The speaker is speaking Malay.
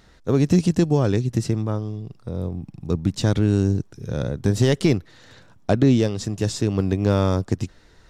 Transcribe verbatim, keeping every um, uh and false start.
Tapi kita kita bual ya, kita sembang, uh, berbicara, uh, dan saya yakin ada yang sentiasa mendengar ketika